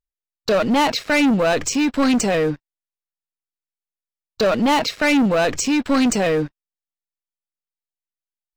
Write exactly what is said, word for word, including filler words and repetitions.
dot net Framework two point oh dot net Framework two point oh